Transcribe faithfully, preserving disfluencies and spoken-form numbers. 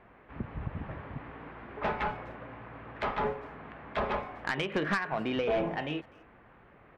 อันนี้คือค่าของดีเลย์อันนี้